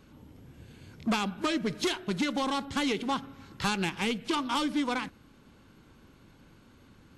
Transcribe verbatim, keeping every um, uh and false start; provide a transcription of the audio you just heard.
bà bây phải chết phải chia bò rót thay vậy chứ mà thà này ai chọn ai phi vào